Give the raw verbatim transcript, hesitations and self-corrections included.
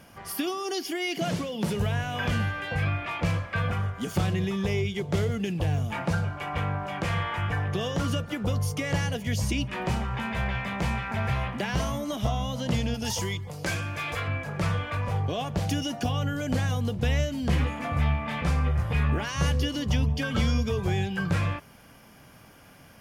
Soon as three o'clock rolls around, you finally lay your burden down. Close up your books, get out of your seat, down the halls and into the street, up to the corner and round the bend, right to the juke joint you go in.